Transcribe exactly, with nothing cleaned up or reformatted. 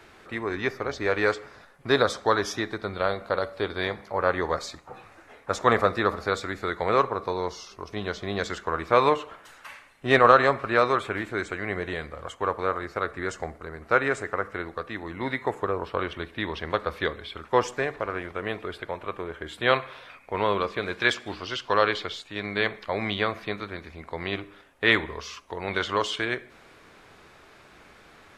de diez horas diarias, de las cuales siete tendrán carácter de horario básico. La escuela infantil ofrecerá servicio de comedor para todos los niños y niñas escolarizados y en horario ampliado el servicio de desayuno y merienda. La escuela podrá realizar actividades complementarias de carácter educativo y lúdico fuera de los horarios lectivos y en vacaciones. El coste para el ayuntamiento de este contrato de gestión, con una duración de tres cursos escolares, asciende a un millón ciento treinta y cinco mil euros, con un desglose